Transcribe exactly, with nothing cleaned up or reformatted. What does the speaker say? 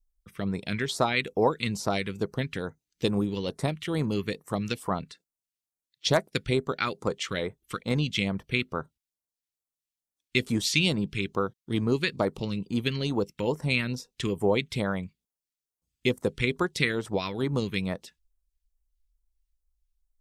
from the underside or inside of the printer, then we will attempt to remove it from the front. Check the paper output tray for any jammed paper. If you see any paper, remove it by pulling evenly with both hands to avoid tearing. If the paper tears while removing it,